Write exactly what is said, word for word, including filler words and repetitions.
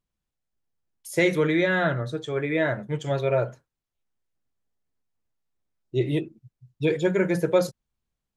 Seis bolivianos, ocho bolivianos, mucho más barato. Yo, yo, yo, yo creo que este paso